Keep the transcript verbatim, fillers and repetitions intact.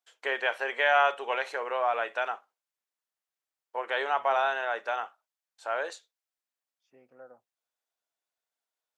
Que te acerque a tu colegio, bro, a la Aitana. Porque hay una parada en el Aitana, ¿sabes? Sí, claro.